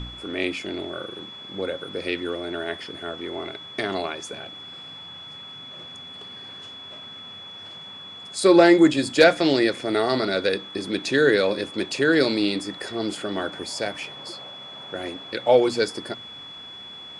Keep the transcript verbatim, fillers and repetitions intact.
information or whatever, behavioral interaction, however you want to analyze that. So language is definitely a phenomena that is material, if material means it comes from our perceptions, right? It always has to come.